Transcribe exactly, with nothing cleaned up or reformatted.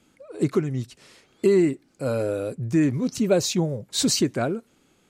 économiques et euh, des motivations sociétales